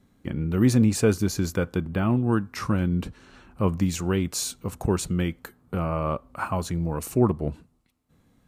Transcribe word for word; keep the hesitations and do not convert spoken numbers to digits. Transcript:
And the reason he says this is that the downward trend of these rates, of course, make uh, housing more affordable.